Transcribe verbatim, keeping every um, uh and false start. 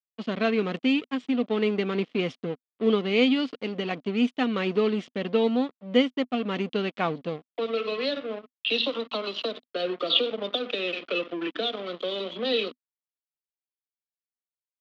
A Radio Martí así lo ponen de manifiesto. Uno de ellos, el del activista Maidolis Perdomo, desde Palmarito de Cauto. Cuando el gobierno quiso restablecer la educación como tal, que, que lo publicaron en todos los medios,